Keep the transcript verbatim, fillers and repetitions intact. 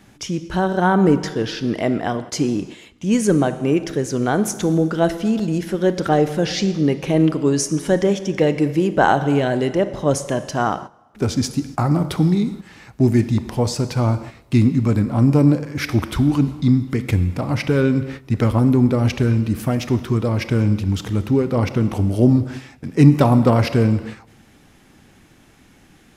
T-parametrischen M R T. Diese Magnetresonanztomographie liefere drei verschiedene Kenngrößen verdächtiger Gewebeareale der Prostata. Das ist die Anatomie, wo wir die Prostata gegenüber den anderen Strukturen im Becken darstellen, die Berandung darstellen, die Feinstruktur darstellen, die Muskulatur darstellen, drumherum, den Enddarm darstellen.